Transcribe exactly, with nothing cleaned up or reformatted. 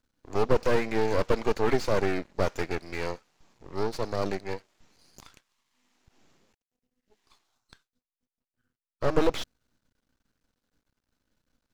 वो बताएंगे, अपन को थोड़ी सारी बातें करनी है, वो संभालेंगे। हाँ मतलब